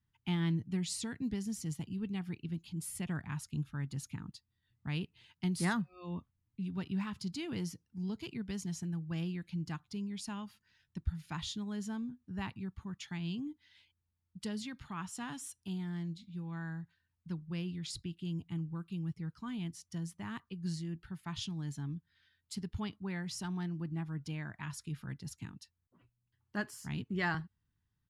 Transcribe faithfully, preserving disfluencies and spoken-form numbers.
And there's certain businesses that you would never even consider asking for a discount, right? And yeah. so you, what you have to do is look at your business and the way you're conducting yourself, the professionalism that you're portraying. Does your process and your the way you're speaking and working with your clients, does that exude professionalism to the point where someone would never dare ask you for a discount? That's right. Yeah.